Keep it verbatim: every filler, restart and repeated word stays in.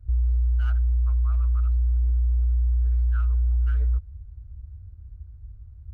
estar informada para sufrir un drenado completo.